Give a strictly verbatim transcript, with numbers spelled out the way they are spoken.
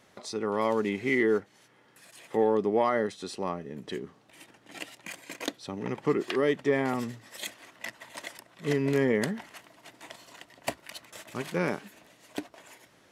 that are already here for the wires to slide into. So I'm going to put it right down in there like that.